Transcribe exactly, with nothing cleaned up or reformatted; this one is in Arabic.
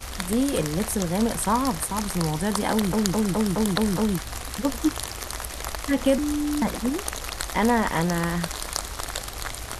دي اللبس الغامق صعب صعب في المواضيع دي قوي قوي قوي قوي قوي قوي قوي. بصي كده انا انا